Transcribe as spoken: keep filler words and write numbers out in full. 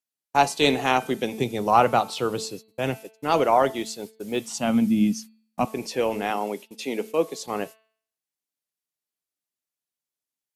past day and a half, we've been thinking a lot about services and benefits. And I would argue since the mid seventies up until now, and we continue to focus on it,